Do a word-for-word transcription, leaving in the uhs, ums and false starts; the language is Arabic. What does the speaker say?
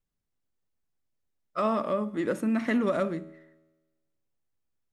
اه اه، بيبقى سنة حلوة قوي.